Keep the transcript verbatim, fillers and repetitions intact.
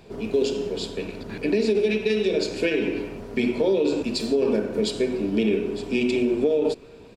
He goes to prospect. And this is a very dangerous trade because it's more than prospecting minerals. It involves